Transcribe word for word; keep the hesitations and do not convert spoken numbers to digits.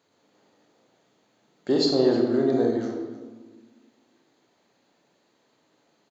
песня я люблю ненавижу